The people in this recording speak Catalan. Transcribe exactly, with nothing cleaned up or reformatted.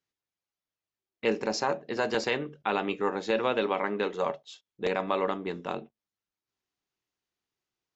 El traçat és adjacent a la microreserva del barranc dels Horts, de gran valor ambiental.